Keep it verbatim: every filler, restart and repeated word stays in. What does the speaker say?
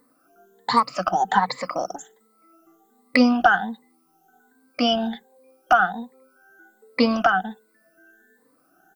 popsicle, popsicles. 冰棒，冰棒，冰棒。